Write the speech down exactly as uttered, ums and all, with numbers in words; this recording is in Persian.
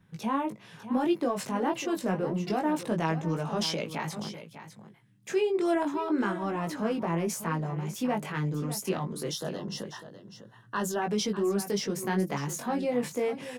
کرد، ماری داوطلب شد و به اونجا رفت تا در دوره‌ها شرکت کنه. توی این دوره‌ها مهارت‌هایی برای سلامتی و تندرستی آموزش داده می‌شد. از روش درست شستن دست‌ها گرفته